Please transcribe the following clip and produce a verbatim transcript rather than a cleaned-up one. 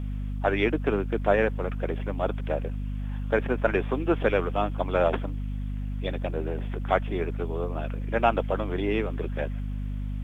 அதை எடுக்கிறதுக்கு தயாரிப்பாளர் கடைசியில் மறுத்துட்டாரு. கடைசியில் தன்னுடைய சொந்த செலவில் தான் கமலஹாசன் எனக்கு அந்த காட்சியை எடுக்க உதவினாரு. இல்லைன்னா அந்த படம் வெளியே வந்திருக்காரு.